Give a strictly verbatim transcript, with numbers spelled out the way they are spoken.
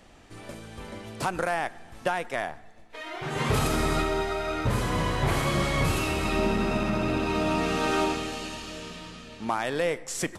ท่านแรกได้แก่หมายเลขสิบ